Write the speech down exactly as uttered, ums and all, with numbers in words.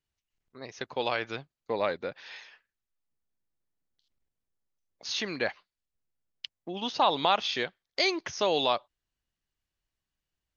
Neyse kolaydı. Kolaydı. Şimdi Ulusal Marşı en kısa ola